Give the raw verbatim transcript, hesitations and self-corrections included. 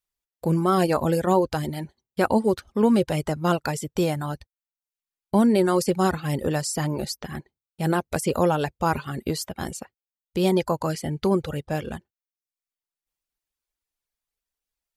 Kun maa jo oli routainen ja ohut lumipeite valkaisi tienoot, Onni nousi varhain ylös sängystään ja nappasi olalle parhaan ystävänsä, pienikokoisen tunturipöllön.